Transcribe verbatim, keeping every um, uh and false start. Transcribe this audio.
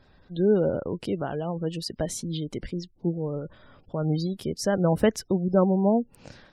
de euh, ok bah là en fait je sais pas si j'ai été prise pour euh, pour la musique et tout ça, mais en fait au bout d'un moment